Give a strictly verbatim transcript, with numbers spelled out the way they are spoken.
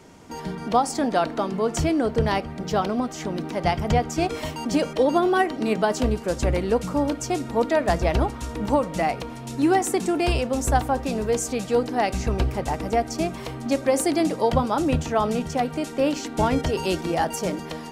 Boston dot com বলছে, নতুন এক জনমত সমীক্ষায় দেখা যাচ্ছে যে ওবামার নির্বাচনী প্রচারের লক্ষ্য হচ্ছে ভোটাররা যেন ভোট দেয়। ইউএসএ টুডে এবং সাফাক ইউনিভার্সিটির যৌথ এক সমীক্ষায় দেখা যাচ্ছে যে প্রেসিডেন্ট ওবামা মিট রমনির চাইতে তেইশ পয়েন্টে এগিয়ে আছেন।